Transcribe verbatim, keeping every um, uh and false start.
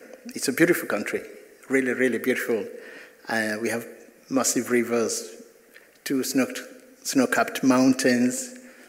It's a beautiful country, really, really beautiful. Uh, we have massive rivers, two snow, snow-capped mountains,